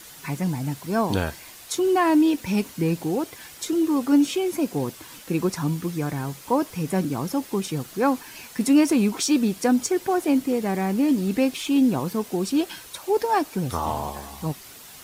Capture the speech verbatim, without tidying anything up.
가장 많았고요. 네. 충남이 백사 곳, 충북은 오십삼 곳, 그리고 전북 열아홉 곳, 대전 여섯 곳이었고요. 그중에서 육십이 점 칠 퍼센트에 달하는 이백오십육 곳이 초등학교였어요. 아.